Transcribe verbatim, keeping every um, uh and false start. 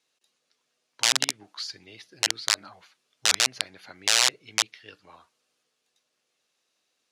Bondy wuchs zunächst in Lausanne auf, wohin seine Familie emigriert war.